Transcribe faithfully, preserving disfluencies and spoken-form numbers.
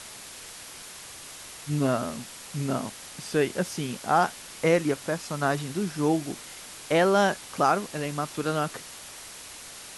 Não, não. Isso aí, assim, a Ellie, a personagem do jogo, ela, claro, ela é imatura, não